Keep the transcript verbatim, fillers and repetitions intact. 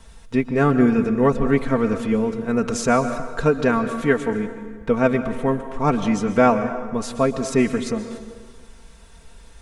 Dick now knew that the North would recover the field, and that the South, cut down fearfully, though having performed prodigies of valor, must fight to save herself.